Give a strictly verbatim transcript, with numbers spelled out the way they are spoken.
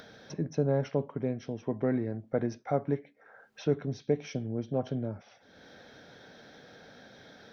His international credentials were brilliant, but his public circumspection was not enough.